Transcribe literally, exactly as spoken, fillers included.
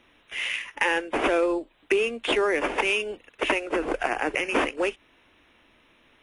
And so being curious, seeing things as, as anything, waking